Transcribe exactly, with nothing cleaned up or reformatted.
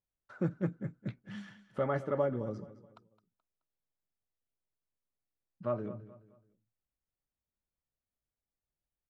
Foi mais trabalhosa. Valeu.